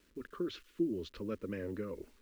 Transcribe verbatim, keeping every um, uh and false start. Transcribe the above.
would curse fools to let the man go.